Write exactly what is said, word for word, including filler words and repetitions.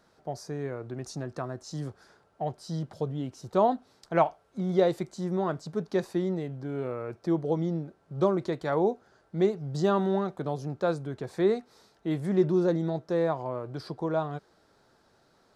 pensée de médecine alternative anti-produits excitants. Alors, il y a effectivement un petit peu de caféine et de euh, théobromine dans le cacao, mais bien moins que dans une tasse de café. Et vu les doses alimentaires de chocolat, hein,